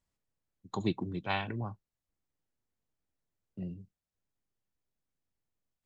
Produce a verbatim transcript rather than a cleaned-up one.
công việc của người ta, đúng không? Ừ.